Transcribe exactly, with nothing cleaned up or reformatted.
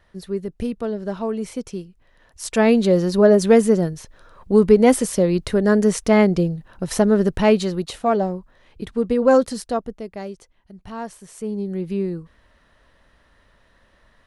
with the people of the holy city, strangers as well as residents, will be necessary to an understanding of some of the pages which follow. It would be well to stop at the gate and pass the scene in review.